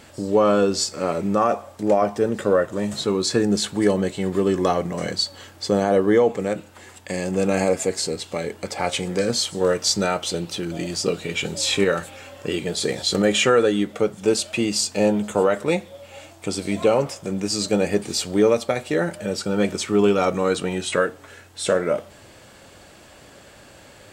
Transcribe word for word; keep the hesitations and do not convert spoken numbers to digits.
was uh, not locked in correctly, so it was hitting this wheel making a really loud noise. So then I had to reopen it, and then I had to fix this by attaching this where it snaps into these locations here that you can see. So make sure that you put this piece in correctly, because if you don't, then this is going to hit this wheel that's back here, and it's going to make this really loud noise when you start start it up.